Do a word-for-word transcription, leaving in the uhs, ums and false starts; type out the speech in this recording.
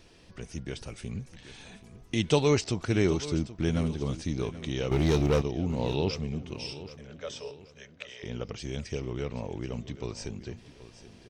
principio hasta el fin. Y todo esto creo, estoy plenamente convencido, que habría durado uno o dos minutos en el caso de que en la presidencia del gobierno hubiera un tipo decente